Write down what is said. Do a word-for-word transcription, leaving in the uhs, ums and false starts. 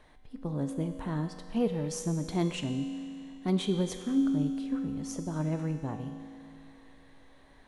People as they passed paid her some attention, and she was frankly curious about everybody.